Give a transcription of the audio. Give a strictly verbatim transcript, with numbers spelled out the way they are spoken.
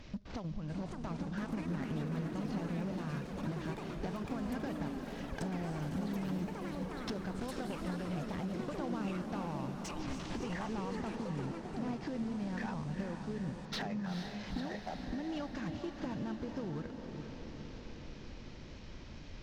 ส่งผลกระทบต่อสุขภาพหนักๆเนี่ยมันต้องใช้ระยะเวลานะคะแต่บางคนถ้าเกิดแบบเอ่อมีเกี่ยวกับโรคระบบทางเดินหายใจเนี่ยก็จะไวต่อสิ่งแวดล้อมต่อฝุ่นง่ายขึ้นใช่ไหมครับเร็วขึ้นใช่ครับแล้วมันมีโอกาสที่จะนำไปสู่